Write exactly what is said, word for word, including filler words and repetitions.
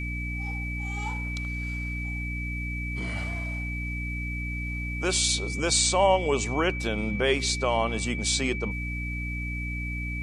This, this song was written based on, as you can see at the